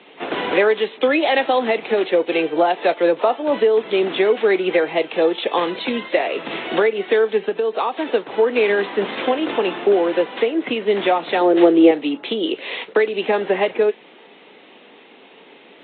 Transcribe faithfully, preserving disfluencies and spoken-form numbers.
There are just three N F L head coach openings left after the Buffalo Bills named Joe Brady their head coach on Tuesday. Brady served as the Bills' offensive coordinator since twenty twenty-four, the same season Josh Allen won the M V P. Brady becomes the head coach